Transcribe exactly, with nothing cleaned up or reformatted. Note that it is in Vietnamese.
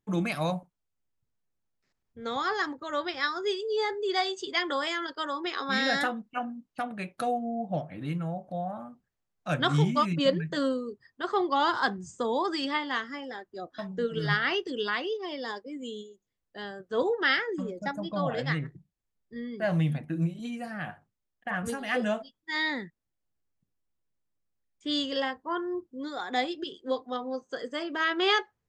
Đố mẹo không? Nó là một câu đố mẹo dĩ nhiên, thì đây chị đang đố em là câu đố mẹo Ý là mà. trong trong trong cái câu hỏi đấy nó có ẩn Nó không ý có gì biến trong đấy từ, nó không có ẩn số gì, hay là hay là kiểu không? từ Ừ. lái từ láy hay là cái gì, ờ, dấu má gì trong, ở trong, trong trong cái câu câu hỏi đấy là gì? cả. Ừ. Tức là mình phải tự nghĩ ra à? Làm Mình sao để phải ăn tự được? nghĩ ra. Thì là con ngựa đấy bị buộc vào một sợi dây ba mét.